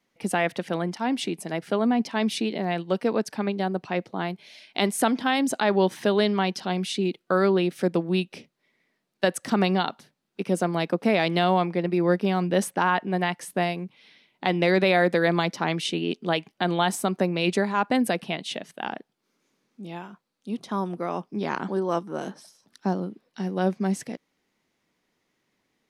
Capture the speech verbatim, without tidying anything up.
because I have to fill in timesheets, and I fill in my timesheet and I look at what's coming down the pipeline. And sometimes I will fill in my timesheet early for the week that's coming up, because I'm like, okay, I know I'm going to be working on this, that, and the next thing. And there they are. They're in my timesheet. Like, unless something major happens, I can't shift that. Yeah. You tell them, girl. Yeah. We love this. I, I love my schedule.